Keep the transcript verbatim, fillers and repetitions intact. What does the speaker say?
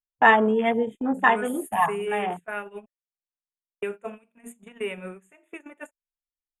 Pani a gente não sai do lugar, Você né. falou eu tô muito nesse dilema, eu sempre fiz muitas